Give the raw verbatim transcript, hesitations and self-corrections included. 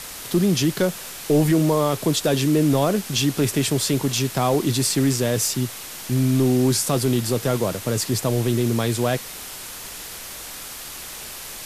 tudo indica, houve uma quantidade menor de PlayStation cinco digital e de Series S nos Estados Unidos até agora. Parece que eles estavam vendendo mais o X.